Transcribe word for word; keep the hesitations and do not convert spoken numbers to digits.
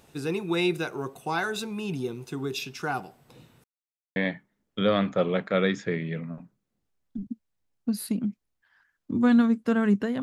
is any wave that requires a medium through which to travel. Eh, levantar la cara y seguir, ¿no? Pues sí. Bueno, Víctor, ahorita ya